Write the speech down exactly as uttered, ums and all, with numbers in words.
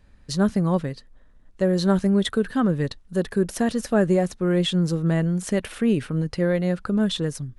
There's nothing of it. There is nothing which could come of it that could satisfy the aspirations of men set free from the tyranny of commercialism.